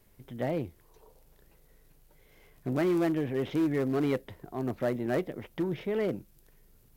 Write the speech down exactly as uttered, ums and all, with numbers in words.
today. And when you went to receive your money at, on a Friday night, it was two shilling.